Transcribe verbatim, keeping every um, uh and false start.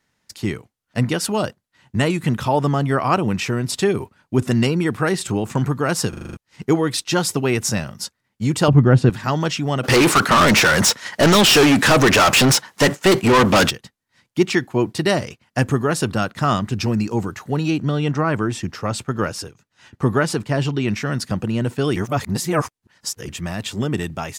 Q. And guess what? Now you can call them on your auto insurance too with the Name Your Price tool from Progressive. It works just the way it sounds. You tell Progressive how much you want to pay for car insurance, and they'll show you coverage options that fit your budget. Get your quote today at Progressive dot com to join the over twenty-eight million drivers who trust Progressive. Progressive Casualty Insurance Company and Affiliate. Stage Match Limited by